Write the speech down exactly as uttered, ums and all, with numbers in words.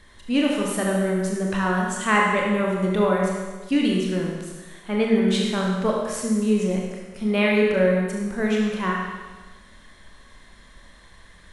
Beautiful set of rooms in the palace had written over the doors, Beauty's Rooms, and in them she found books and music, canary birds and Persian cat.